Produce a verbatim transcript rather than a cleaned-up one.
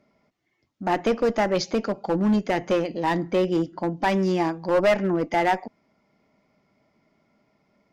Bateko eta besteko komunitate, lantegi, konpainia, gobernu eta erakunde